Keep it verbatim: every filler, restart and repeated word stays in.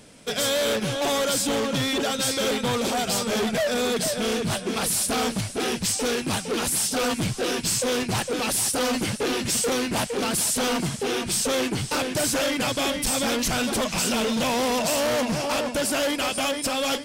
رسولي لنا بين الحرمين قد مستم قد مستم قد مستم قد مستم عبد زينب توكلت على الله عبد زينب توكلت